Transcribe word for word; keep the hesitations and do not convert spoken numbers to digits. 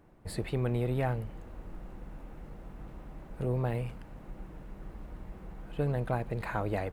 สือพิมพ์วันนี้หรือยังรู้ไหมเรื่องนั้นกลายเป็นข่าวใหญ่